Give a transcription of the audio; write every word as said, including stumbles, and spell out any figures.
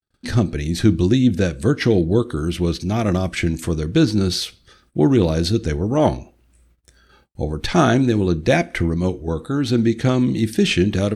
Companies who believed that virtual workers was not an option for their business will realize that they were wrong. Over time, they will adapt to remote workers and become efficient out